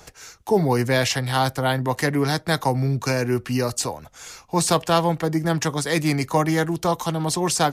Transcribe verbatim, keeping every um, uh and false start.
komoly versenyhátrányba kerülhetnek a munkaerőpiacon. Hosszabb távon pedig nem csak az egyéni karrierutak, hanem az ország